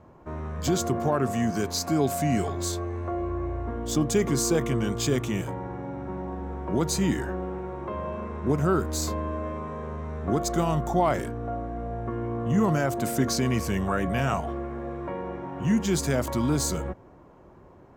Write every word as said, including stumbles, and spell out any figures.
just the part of you that still feels. So take a second and check in. What's here? What hurts? What's gone quiet? You don't have to fix anything right now. You just have to listen.